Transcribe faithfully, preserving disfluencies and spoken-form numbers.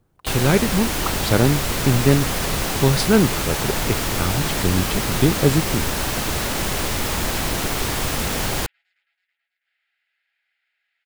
کھلاڑین ہنٛد افسرن ہٕنٛدین فٲصلن خٲطرٕ احترامٕچ کمی چھےٚ بے عزتی۔